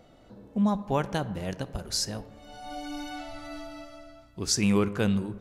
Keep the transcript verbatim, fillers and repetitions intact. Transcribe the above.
uma porta aberta para o céu. O senhor Canu